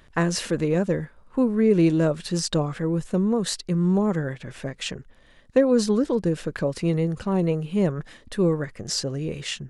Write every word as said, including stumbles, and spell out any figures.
As for the other, who really loved his daughter with the most immoderate affection, there was little difficulty in inclining him to a reconciliation.